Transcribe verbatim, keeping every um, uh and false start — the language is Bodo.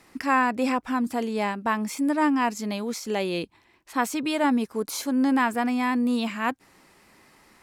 फुंखा देहा फाहामसालिया बांसिन रां आर्जिनाय असिलायै सासे बेरामिखौ थिसन्नो नाजानाया नेहाथ।